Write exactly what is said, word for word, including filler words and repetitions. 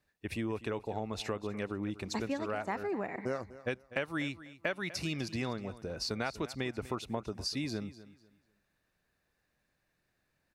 If you look at Oklahoma struggling every week, and Spencer I feel like Rattler, it's everywhere. Yeah. It, every every team is dealing with this, and that's what's made the first month of the season